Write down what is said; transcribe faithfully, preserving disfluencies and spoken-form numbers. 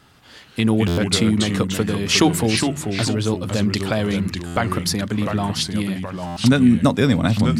in order, in order to make to up for the shortfalls, shortfalls as a result of them declaring bankruptcy, I believe, last year. And then not the only one, everyone